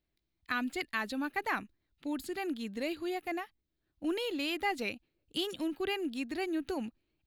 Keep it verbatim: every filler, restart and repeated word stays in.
ᱟᱢ ᱪᱮᱫ ᱟᱸᱡᱚᱢ ᱟᱠᱟᱫᱟᱢ ᱯᱩᱲᱥᱤ ᱨᱮᱱ ᱜᱤᱫᱽᱨᱟᱹᱭ ᱦᱩᱭ ᱟᱠᱟᱱᱟ ? ᱩᱱᱤᱭ ᱞᱟᱹᱭ ᱮᱫᱟ ᱡᱮ ᱤᱧ ᱩᱱᱠᱩ ᱨᱮᱱ ᱜᱤᱫᱽᱨᱟᱹ ᱧᱩᱛᱩᱢ